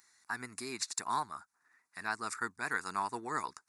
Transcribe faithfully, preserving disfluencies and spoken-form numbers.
I'm engaged to Alma, and I love her better than all the world.